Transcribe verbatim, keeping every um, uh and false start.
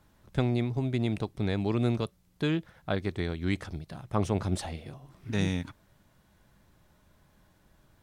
흑평님, 혼비님 덕분에 모르는 것들 알게 되어 유익합니다. 방송 감사해요. 네.